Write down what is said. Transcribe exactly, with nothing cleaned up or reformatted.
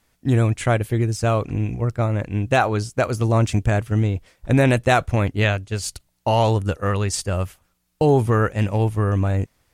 you know, try to figure this out and work on it. And that was that was the launching pad for me. And then at that point, yeah, just all of the early stuff over and over. My